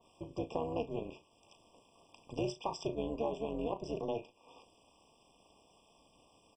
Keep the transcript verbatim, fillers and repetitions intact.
of the leg ring. This plastic ring goes around the opposite leg.